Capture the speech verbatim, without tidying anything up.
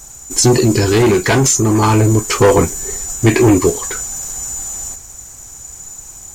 sind in der Regel ganz normale Motoren mit Unwucht.